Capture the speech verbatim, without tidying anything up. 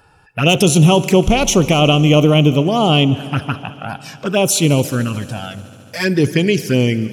Now, that doesn't help Kilpatrick out on the other end of the line, but that's, you know, for another time. And if anything,